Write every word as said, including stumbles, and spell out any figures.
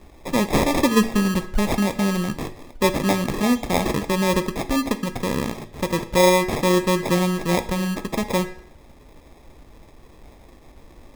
To excessively seen as personal ornaments, which meant house houses were made of expensive materials, such as gold, silver, gems, weapons, et cetera.